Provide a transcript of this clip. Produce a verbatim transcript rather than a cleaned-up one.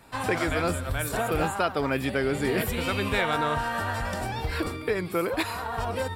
Sai che sono, sono stata una gita così. Cosa vendevano? Pentole.